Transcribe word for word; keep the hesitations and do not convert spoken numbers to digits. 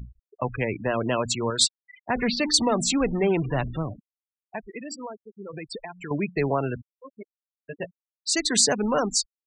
Okay, now now it's yours. After six months, you had named that phone. After, it isn't like, you know, they, after a week they wanted to, okay, six or seven months,